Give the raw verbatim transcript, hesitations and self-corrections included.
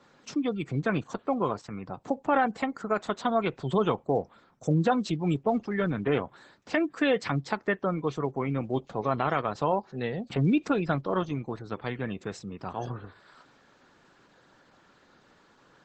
충격이 굉장히 컸던 것 같습니다. 폭발한 탱크가 처참하게 부서졌고 공장 지붕이 뻥 뚫렸는데요. 탱크에 장착됐던 것으로 보이는 모터가 날아가서 네. 백 미터 이상 떨어진 곳에서 발견이 됐습니다. 어.